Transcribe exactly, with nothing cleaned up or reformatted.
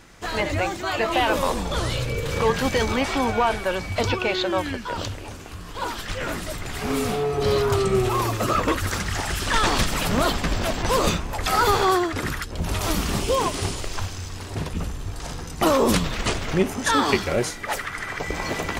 Missing the pheromones. Go to the Little Wonders educational facility. I mean, it's okay, guys.